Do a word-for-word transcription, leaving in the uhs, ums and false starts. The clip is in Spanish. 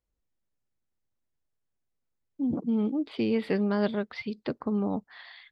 Ujú, sí, ese es más rockcito, como